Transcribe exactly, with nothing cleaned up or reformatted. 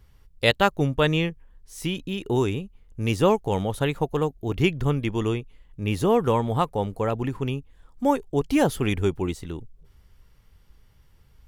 এটা কোম্পানীৰ চি ই অ’-ই নিজৰ কৰ্মচাৰীসকলক অধিক ধন দিবলৈ নিজৰ দৰমহা কম কৰা বুলি শুনি মই অতি আচৰিত হৈ পৰিছিলোঁ।